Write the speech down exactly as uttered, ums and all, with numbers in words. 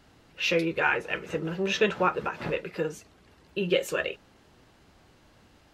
show you guys everything. I'm just going to wipe the back of it because you get sweaty.